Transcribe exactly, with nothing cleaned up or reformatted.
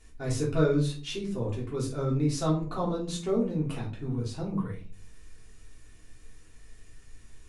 I suppose she thought it was only some common strolling cat who was hungry.